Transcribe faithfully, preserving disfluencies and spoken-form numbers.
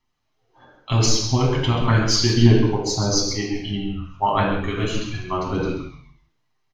Es folgte ein Zivilprozess gegen ihn vor einem Gericht in Madrid.